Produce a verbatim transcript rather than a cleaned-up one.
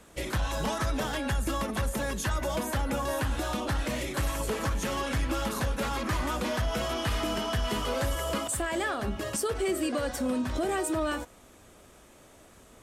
برو نای نزار واسه جواب سلام تو کجایی من خودم رو هوا. سلام، صبح زیباتون پر از موفقیت